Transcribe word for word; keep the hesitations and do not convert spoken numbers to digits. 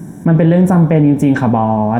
มันเป็นเรื่องจำเป็นจริงๆค่ะบอส